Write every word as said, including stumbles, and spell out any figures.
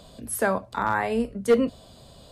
So I didn't